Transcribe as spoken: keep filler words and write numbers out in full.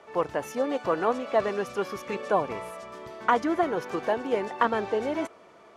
aportación económica de nuestros suscriptores. Ayúdanos tú también a mantener este